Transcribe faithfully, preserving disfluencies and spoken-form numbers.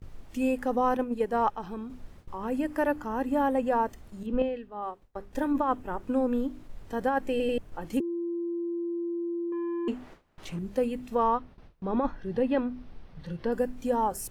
प्रत्येकवारं यदा अहम् आयकरकार्यालयात् ईमेल् वा पत्रं वा प्राप्नोमि तदा ते अधिक चिन्तयित्वा मम हृदयं द्रुतगत्या